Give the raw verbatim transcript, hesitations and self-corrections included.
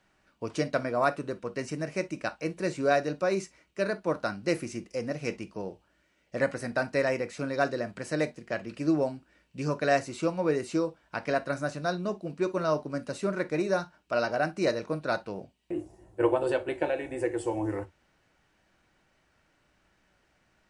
ochenta megavatios de potencia energética en tres ciudades del país que reportan déficit energético. El representante de la dirección legal de la empresa eléctrica, Ricky Dubón, dijo que la decisión obedeció a que la transnacional no cumplió con la documentación requerida para la garantía del contrato. Pero cuando se aplica la ley dice que somos irresponsables.